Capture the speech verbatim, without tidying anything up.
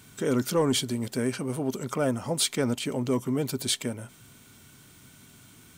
elektronische dingen tegen, bijvoorbeeld een klein handscannertje om documenten te scannen.